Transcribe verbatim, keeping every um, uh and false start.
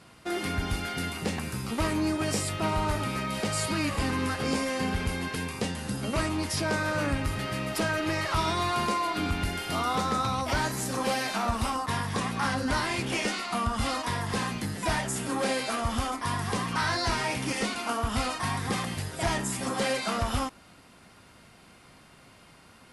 When you whisper sweet in my ear, when you turn, turn me on. Oh, that's the way, uh-huh, I like it, uh-huh. That's the way, uh-huh, I like it, uh-huh. That's the way, uh-huh.